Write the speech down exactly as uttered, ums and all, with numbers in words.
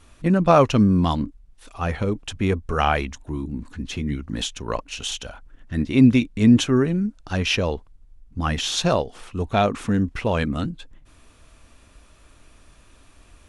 In about a month I hope to be a bridegroom, continued Mister Rochester, and in the interim I shall myself look out for employment